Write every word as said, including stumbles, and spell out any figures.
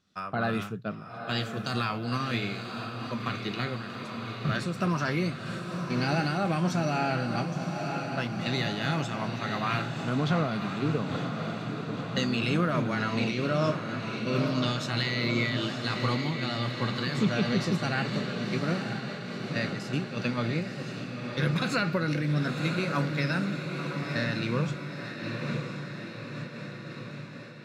para disfrutarla. Para disfrutarla a uno y compartirla con el resto. Para eso estamos aquí. Y nada, nada, vamos a dar... Vamos a dar hora y media ya, o sea, vamos a acabar... No hemos hablado de tu libro. De mi libro, bueno, mi libro... Todo el mundo sale y el, la promo cada dos por tres, o sea, debéis estar hartos del libro. Eh, que sí, lo tengo aquí. ¿Quieres pasar por el rincón del friki? Aún quedan eh, libros.